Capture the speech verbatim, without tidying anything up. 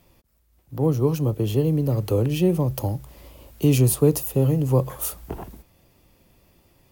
Bonjour, je m'appelle Jérémy Nardol, j'ai vingt ans et je souhaite faire une voix off.